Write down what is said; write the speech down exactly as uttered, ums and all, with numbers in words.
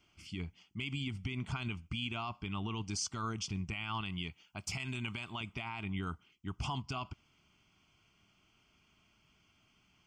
if you maybe you've been kind of beat up and a little discouraged and down, and you attend an event like that and you're you're pumped up.